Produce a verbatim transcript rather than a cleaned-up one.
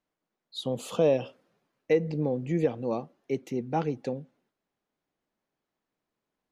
Son frère Edmond Duvernois était baryton.